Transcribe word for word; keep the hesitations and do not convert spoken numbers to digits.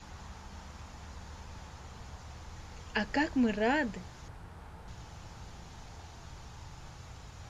А как мы рады!